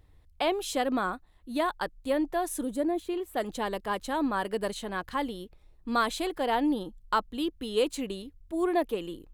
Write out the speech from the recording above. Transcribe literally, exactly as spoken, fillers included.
M Sharma या अत्यंत सृजनशील संचालकाच्या मार्गदर्शनाखाली माशेलकरांनी आपली पीएचडी पूर्ण केली.